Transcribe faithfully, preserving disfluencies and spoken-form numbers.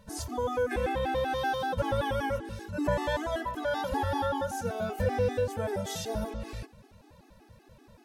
forever. Let the house of Israel shout.